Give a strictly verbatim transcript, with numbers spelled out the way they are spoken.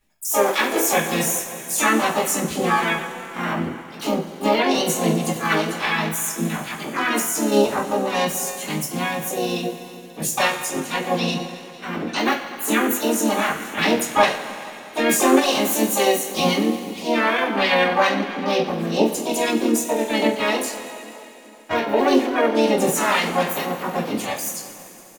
So at the surface, strong ethics and P R um, can very easily be defined as, you know, having honesty, openness, transparency, respect, integrity, um, and that sounds easy enough, right? But there are so many instances in P R where one may believe to be doing things for the greater good, but really who are we to decide what's in the public interest?